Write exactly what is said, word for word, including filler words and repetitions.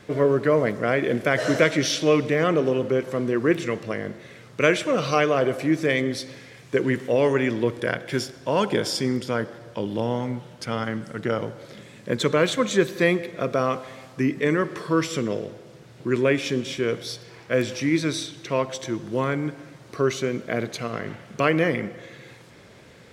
where we're going, right? In fact, we've actually slowed down a little bit from the original plan. But I just want to highlight a few things that we've already looked at, because August seems like a long time ago. And so, but I just want you to think about the interpersonal relationships as Jesus talks to one person at a time, by name.